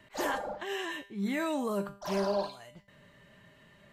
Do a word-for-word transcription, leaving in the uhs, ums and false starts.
You look bored.